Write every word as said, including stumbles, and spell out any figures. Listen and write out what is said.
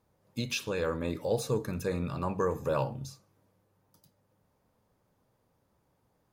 Each layer may also contain a number of realms.